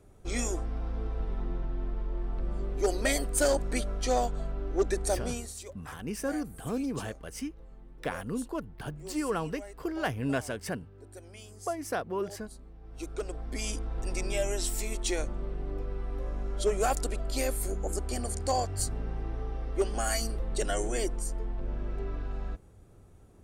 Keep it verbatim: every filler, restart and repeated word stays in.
you. Your mental picture will determine your. मानिसहरू धनी भएपछि कानुनको धज्जी उडाउँदै खुल्ला हिँड्न सक्छन्. पैसा बोल्छ. You're going to be in the nearest future. So you have to be careful of the kind of thoughts your mind generates.